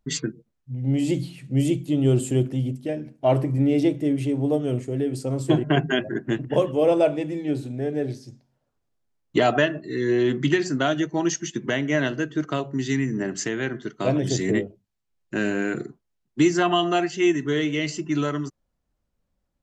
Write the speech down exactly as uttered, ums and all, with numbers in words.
İşte Müzik, müzik dinliyoruz sürekli git gel. Artık dinleyecek de bir şey bulamıyorum. Şöyle bir sana sorayım. Bu, bu aralar ne dinliyorsun? Ne önerirsin? ya ben e, bilirsin daha önce konuşmuştuk. Ben genelde Türk halk müziğini dinlerim. Severim Türk Ben halk de çok müziğini. severim. E, Bir zamanlar şeydi böyle gençlik yıllarımız